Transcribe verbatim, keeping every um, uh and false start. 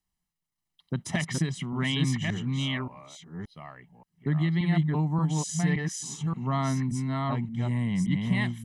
The Texas Rangers. Sorry. They're giving up over six runs a game. You can't